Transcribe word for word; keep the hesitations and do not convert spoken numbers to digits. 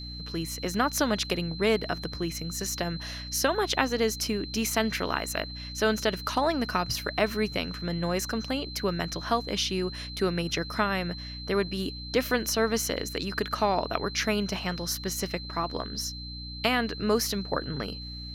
the police is not so much getting rid of the policing system, so much as it is to decentralize it. So instead of calling the cops for everything from a noise complaint to a mental health issue to a major crime, there would be different services that you could call that were trained to handle specific problems. And most importantly,